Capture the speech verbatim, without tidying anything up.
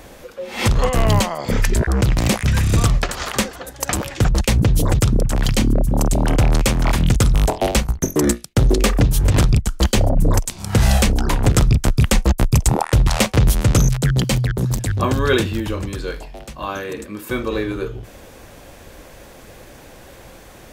I'm really huge on music. I am a firm believer that